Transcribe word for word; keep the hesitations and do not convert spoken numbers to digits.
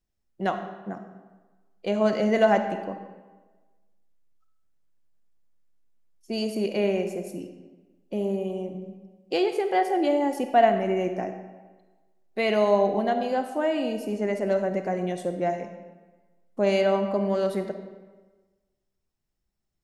No, no. Es, o- es de los áticos. Sí, sí, ese sí. Eh, y ella siempre hace viajes así para Mérida y tal. Pero una amiga fue y sí se le salió bastante cariñoso el viaje. Fueron como doscientos.